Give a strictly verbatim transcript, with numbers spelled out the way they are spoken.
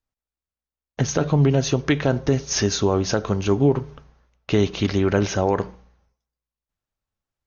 Esta combinación picante se suaviza con yogur, que equilibra el sabor.